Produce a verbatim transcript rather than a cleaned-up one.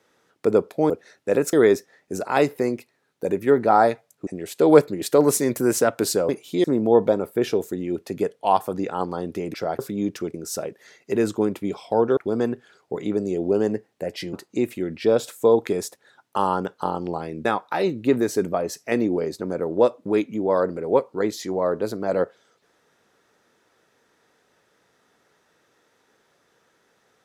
But the point that it's here is, is I think that if you're a guy who, and you're still with me, you're still listening to this episode, here's going to be more beneficial for you to get off of the online dating track for you to a site. It is going to be harder for women or even the women that you if you're just focused on online. Now, I give this advice anyways, no matter what weight you are, no matter what race you are, it doesn't matter